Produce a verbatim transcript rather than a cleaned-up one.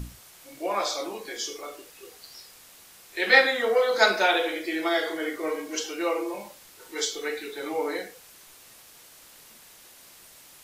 in buona salute e soprattutto. Ebbene, io voglio cantare perché ti rimanga come ricordo in questo giorno, per questo vecchio tenore,